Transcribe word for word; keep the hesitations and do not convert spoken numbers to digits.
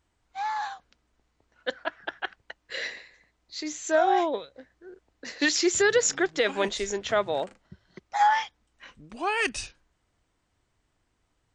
She's so... She's so descriptive what? when she's in trouble. What?